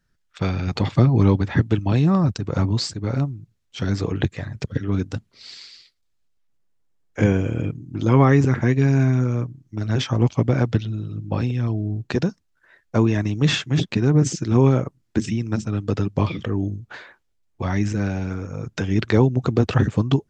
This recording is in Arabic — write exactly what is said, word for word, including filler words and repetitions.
فتحفة. ولو بتحب المية هتبقى بصي بقى، مش عايز اقولك يعني تبقى حلوة جدا. أه لو عايزة حاجة ملهاش علاقة بقى بالمية وكده، او يعني مش مش كده، بس اللي هو بزين مثلا بدل بحر و... وعايزة تغيير جو، ممكن بقى تروحي فندق.